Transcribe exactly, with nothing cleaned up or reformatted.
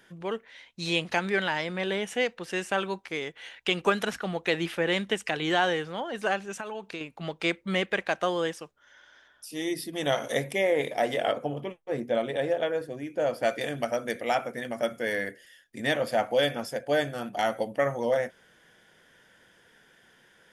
fútbol, y en cambio en la M L S, pues es algo que, que encuentras como que diferentes calidades, ¿no? Es, al- es algo que como que me he percatado de eso. Sí, sí, mira, es que allá, como tú lo dijiste, la, li- allá en Arabia Saudita, o sea, tienen bastante plata, tienen bastante dinero, o sea, pueden hacer, pueden a, a comprar jugadores